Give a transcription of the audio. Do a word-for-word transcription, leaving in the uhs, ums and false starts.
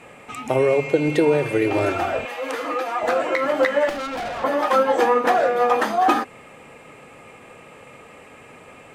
are open to everyone.